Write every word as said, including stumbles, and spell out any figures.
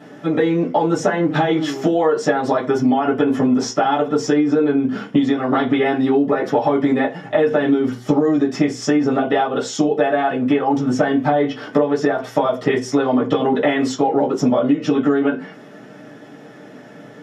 haven't been on the same page for. It sounds like this might have been from the start of the season, and New Zealand Rugby and the All Blacks were hoping that as they moved through the test season they'd be able to sort that out and get onto the same page. But obviously after five tests, Leon MacDonald and Scott Robertson by mutual agreement